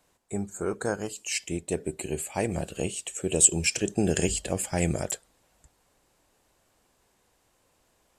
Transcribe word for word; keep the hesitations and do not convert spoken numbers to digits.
Im Völkerrecht steht der Begriff Heimatrecht für das umstrittene Recht auf Heimat.